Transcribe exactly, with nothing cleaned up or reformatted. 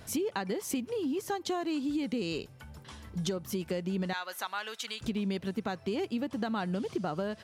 සී අද Sydney සංචාරයේ යෙදේ. Job සීකර් දීමනාව සමාලෝචනය කිරීමේ ප්‍රතිපත්තිය ඉවත දමා නොමැති බව